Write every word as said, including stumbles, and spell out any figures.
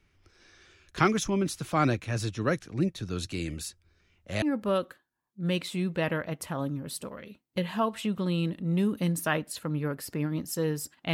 Congresswoman Stefanik has a direct link to those games. Ad- Your book makes you better at telling your story. It helps you glean new insights from your experiences and